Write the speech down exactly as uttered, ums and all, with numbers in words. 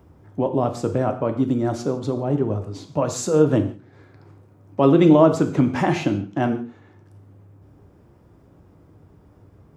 what life's about by giving ourselves away to others, by serving, by living lives of compassion and